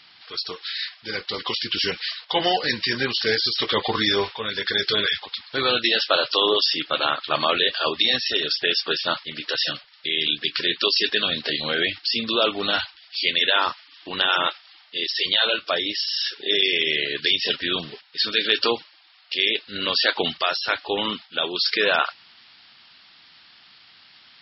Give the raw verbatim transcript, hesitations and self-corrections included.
Esto, de la actual Constitución. ¿Cómo entienden ustedes esto que ha ocurrido con el decreto del Ejecutivo? Muy buenos días para todos y para la amable audiencia y a ustedes por esta invitación. El decreto setecientos noventa y nueve, sin duda alguna, genera una eh, señal al país eh, de incertidumbre. Es un decreto que no se acompasa con la búsqueda